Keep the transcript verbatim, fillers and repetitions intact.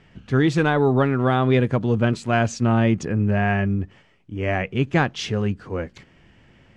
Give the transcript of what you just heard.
Teresa and I were running around. We had a couple events last night, and then, yeah, it got chilly quick.